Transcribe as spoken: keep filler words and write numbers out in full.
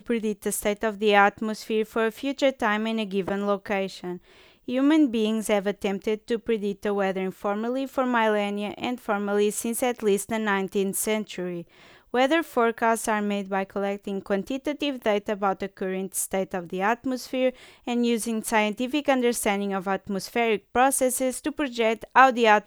predict the state of the atmosphere for a future time in a given location. Human beings have attempted to predict the weather informally for millennia and formally since at least the nineteenth century. Weather forecasts are made by collecting quantitative data about the current state of the atmosphere and using scientific understanding of atmospheric processes to project how the atmosphere